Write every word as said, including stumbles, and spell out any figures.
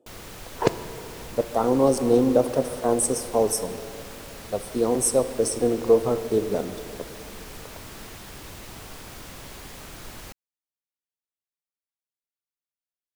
The town was named after Frances Folsom, the fiancée of President Grover Cleveland.